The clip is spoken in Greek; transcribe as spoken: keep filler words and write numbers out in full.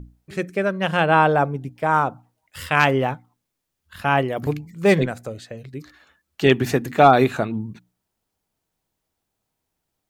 Θετικά ήταν μια χαρά, αλλά αμυντικά χάλια. Χάλια, που δεν είναι ε, αυτό η Celtic. Και επιθετικά είχαν